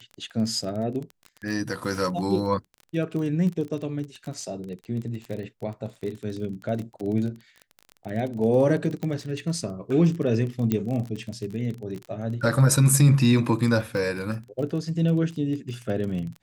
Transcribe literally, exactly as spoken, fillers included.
descansado. Eita, coisa Só que, boa. pior que eu nem tô totalmente descansado, né? Porque eu entrei de férias quarta-feira, fui resolver um bocado de coisa. Aí agora que eu tô começando a descansar. Hoje, por exemplo, foi um dia bom, que eu descansei bem, acordei tarde. Tá começando a sentir um pouquinho da férias, né? Agora eu tô sentindo um gostinho de, de férias mesmo.